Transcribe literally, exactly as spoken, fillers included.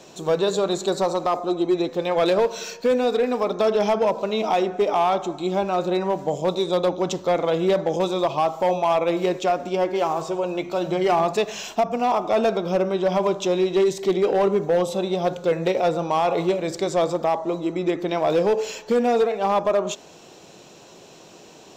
वजह से। और इसके साथ साथ आप लोग ये भी देखने वाले हो कि नाज़रीन वर्दा जो है वो अपनी आई पे आ चुकी है। नाज़रीन वो बहुत ही ज़्यादा कुछ कर रही है, बहुत ज़्यादा हाथ पाँव मार रही है, चाहती है कि यहाँ से वो निकल जाए, यहाँ से अपना अलग घर में जो है वो चली जाए। इसके लिए और भी बहुत सारी हथकंडे आजमा रही है। और इसके साथ साथ आप लोग ये भी देखने वाले हो कि नाज़रीन यहाँ पर अब